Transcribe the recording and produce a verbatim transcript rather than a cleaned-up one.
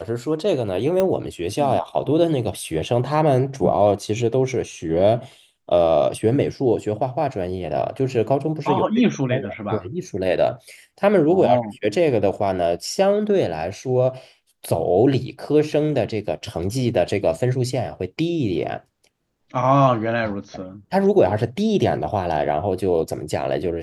是说这个呢，因为我们学校呀，好多的那个学生，他们主要其实都是学，呃，学美术、学画画专业的，就是高中不是有哦，这个艺术类专业，对，的是吧？艺术类的。他们如果要是哦，学这个的话呢，相对来说，走理科生的这个成绩的这个分数线呀会低一点。哦，原来如此。他如果要是低一点的话呢，然后就怎么讲呢？就是